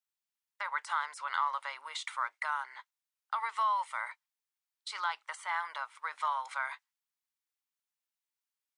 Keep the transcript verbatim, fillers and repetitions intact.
There were times when Olive wished for a gun. A revolver. She liked the sound of revolver.